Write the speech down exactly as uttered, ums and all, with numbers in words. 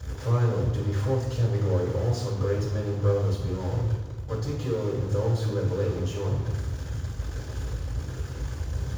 Finally, to the fourth category also great many brothers belonged, particularly those who had lately joined.